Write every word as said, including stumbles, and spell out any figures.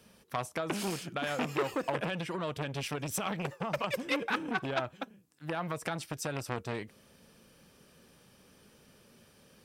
Fast ganz gut. Naja, irgendwie auch authentisch, unauthentisch, würde ich sagen. Aber ja, wir haben was ganz Spezielles heute.